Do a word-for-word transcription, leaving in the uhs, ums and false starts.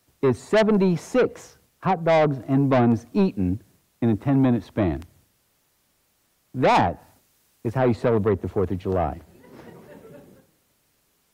is seventy-six hot dogs and buns eaten in a ten minute span. That is how you celebrate the fourth of July.